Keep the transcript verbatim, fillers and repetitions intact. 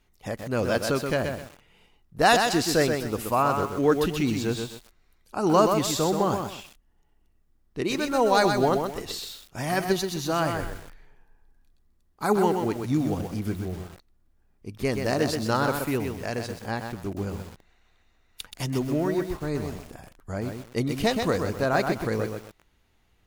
Heck no, that's okay. That's just saying to the Father or to Jesus, I love you so much that even though I want this, I have this desire, I want what you want even more. Again, that is not a feeling. That is an act of the will. And the more you pray like that, right? And you can pray like that. I can pray like,